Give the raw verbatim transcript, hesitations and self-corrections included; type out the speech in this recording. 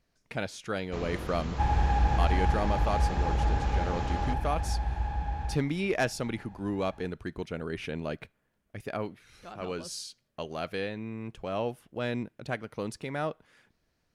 kind of straying away from audio drama thoughts and more just into general Dooku thoughts. To me, as somebody who grew up in the prequel generation, like I, th- I, I was eleven, twelve when Attack of the Clones came out.